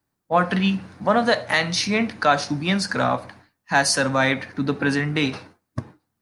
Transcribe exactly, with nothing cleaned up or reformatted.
Pottery, one of the ancient Kashubian crafts, has survived to the present day.